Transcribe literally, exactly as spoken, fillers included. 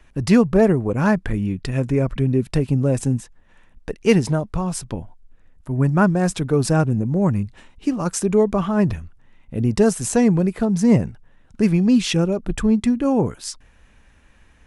A deal better would I pay you to have the opportunity of taking lessons, but it is not possible. For when my master goes out in the morning, he locks the door behind him, and he does the same when he comes in, leaving me shut up between two doors.